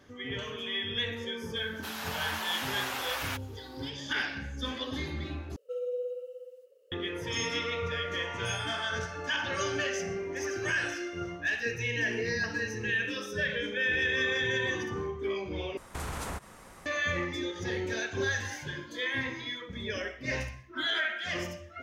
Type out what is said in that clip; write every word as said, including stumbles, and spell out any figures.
We only let you serve. Don't believe me? You take, take it down. Doctor Omis, this is Brent. Argentina here, listening to segment. Go on. Can you take a glance? And can you be our guest? Be our guest.